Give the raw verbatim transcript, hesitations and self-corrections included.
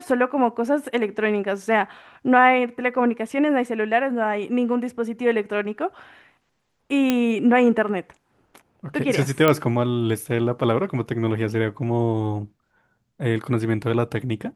solo como cosas electrónicas, o sea, no hay telecomunicaciones, no hay celulares, no hay ningún dispositivo electrónico y no hay internet. Ok, ¿Tú si así te quieres? vas como al este de la palabra, como tecnología, sería como el conocimiento de la técnica.